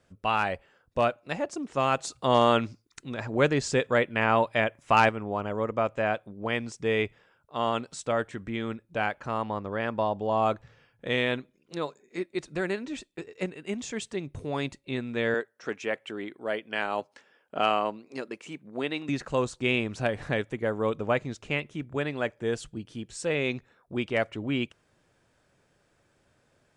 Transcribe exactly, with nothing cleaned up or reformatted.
bye. But I had some thoughts on where they sit right now at five and one. I wrote about that Wednesday on Star Tribune dot com on the Ramball blog, and you know it, it's they're an, inter- an interesting point in their trajectory right now. Um, you know they keep winning these close games. I, I think I wrote the Vikings can't keep winning like this. We keep saying week after week.